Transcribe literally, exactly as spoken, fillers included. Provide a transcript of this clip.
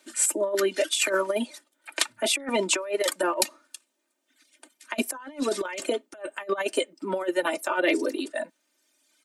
slowly but surely. I sure have enjoyed it though. I thought I would like it, but I like it more than I thought I would even.